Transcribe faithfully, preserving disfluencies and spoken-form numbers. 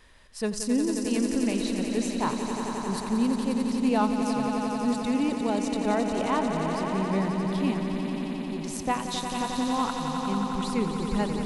So soon as the information of this fact was communicated to the officer whose duty it was to guard the avenues of the American camp, he dispatched Captain Lawton in pursuit of the peddler.